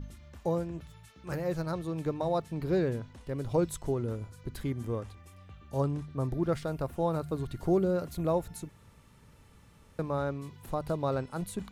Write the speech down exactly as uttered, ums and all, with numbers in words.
Und meine Eltern haben so einen gemauerten Grill, der mit Holzkohle betrieben wird. Und mein Bruder stand davor und hat versucht, die Kohle zum Laufen zu bringen. Meinem Vater mal ein Anzünd